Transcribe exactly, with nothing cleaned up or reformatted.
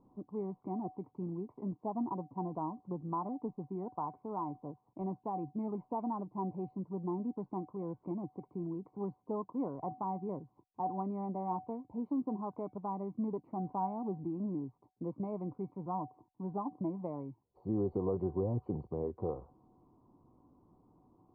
Clear skin at sixteen weeks in seven out of ten adults with moderate to severe plaque psoriasis. In a study, nearly seven out of ten patients with ninety percent clear skin at sixteen weeks were still clear at five years. At one year and thereafter, patients and healthcare providers knew that Tremfya was being used. This may have increased results. Results may vary. Serious allergic reactions may occur.